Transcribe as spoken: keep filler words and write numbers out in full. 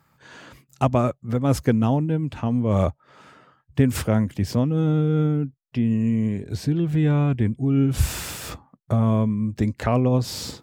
Aber wenn man es genau nimmt, haben wir den Frank, die Sonne, die Silvia, den Ulf, ähm, den Carlos,